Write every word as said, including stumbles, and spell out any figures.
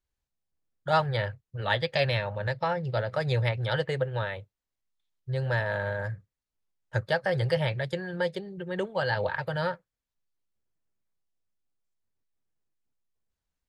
Đó không nha, loại trái cây nào mà nó có gọi là có nhiều hạt nhỏ li ti bên ngoài, nhưng mà thực chất á những cái hạt đó chính mới chính mới đúng gọi là quả của nó.